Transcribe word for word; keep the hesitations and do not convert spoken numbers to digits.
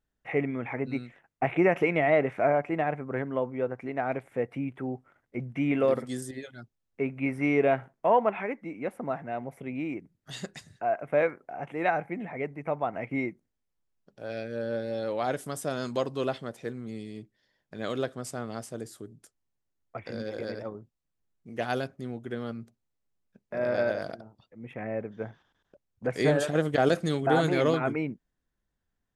حلمي والحاجات دي. امم. اكيد هتلاقيني عارف، هتلاقيني عارف ابراهيم الابيض، هتلاقيني عارف تيتو، الديلر، الجزيرة. الجزيره. اه ما الحاجات دي يا اسطى، ما احنا مصريين. آه، فاهم، هتلاقينا عارفين الحاجات دي طبعا اكيد. أه وعارف مثلا برضو لأحمد حلمي، انا اقول لك مثلا عسل اسود. الفيلم ده جميل أه قوي. جعلتني مجرما. أه آه مش عارف ده، بس ايه مش عارف جعلتني مع مجرما يا مين مع راجل؟ مين؟